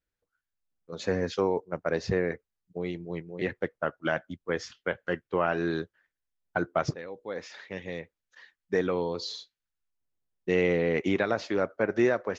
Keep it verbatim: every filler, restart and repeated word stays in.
Entonces eso me parece muy, muy, muy espectacular. Y pues respecto al, al paseo, pues jeje, de los de ir a la ciudad perdida, pues